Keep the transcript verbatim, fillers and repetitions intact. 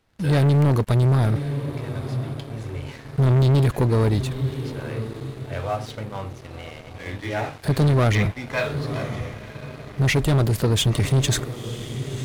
Я немного понимаю, но мне нелегко говорить. Это не важно. Наша тема достаточно техническая.